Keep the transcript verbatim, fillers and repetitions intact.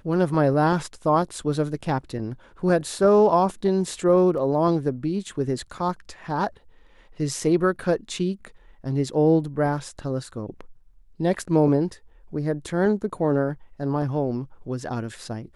One of my last thoughts was of the captain, who had so often strode along the beach with his cocked hat, his saber-cut cheek, and his old brass telescope. Next moment, we had turned the corner, and my home was out of sight.